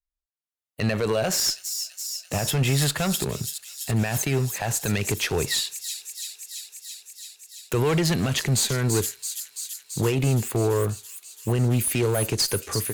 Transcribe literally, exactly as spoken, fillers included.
And nevertheless, that's when Jesus comes to him, and Matthew has to make a choice. The Lord isn't much concerned with waiting for when we feel like it's the perfect